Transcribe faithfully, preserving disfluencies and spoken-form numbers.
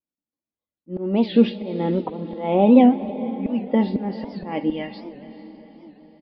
Només sostenen contra ella lluites necessàries.